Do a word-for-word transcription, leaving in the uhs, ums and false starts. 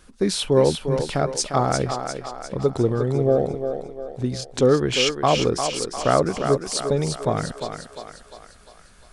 They swirled from the cat's eyes of the glimmering wall, these dervish obelisks crowded with spinning fires.